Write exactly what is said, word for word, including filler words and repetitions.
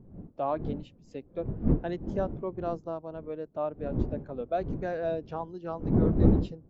daha geniş bir sektör. Hani tiyatro biraz daha bana böyle dar bir açıda kalıyor. Belki bir, e, canlı canlı gördüğüm için